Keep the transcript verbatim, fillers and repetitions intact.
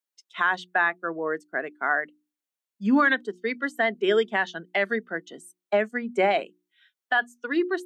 cashback rewards credit card. You earn up to three percent daily cash on every purchase, every day. That's three percent